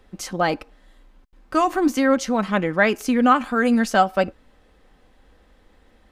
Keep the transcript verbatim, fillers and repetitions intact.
to like go from zero to one hundred, right? So you're not hurting yourself. Like